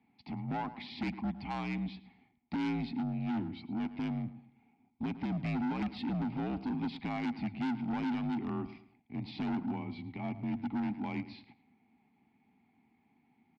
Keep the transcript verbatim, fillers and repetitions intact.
to mark sacred times, days, and years. Let them Let them be lights in the vault of the sky to give light on the earth. And so it was, and God made the great lights